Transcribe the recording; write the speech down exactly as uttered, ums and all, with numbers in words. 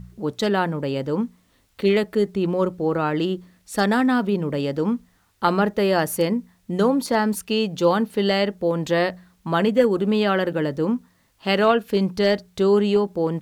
ஒச்சலானுடையதும், கிழக்கு திமோர் போராளி சனானாவினுடையதும், Amartya Sen, நோம் Chomsky, John பில்ஐர் போன்ற மனித உரிமையாளர்களதும், ஹெரால்ட் பின்ட்டர், டோரியோ போன்ற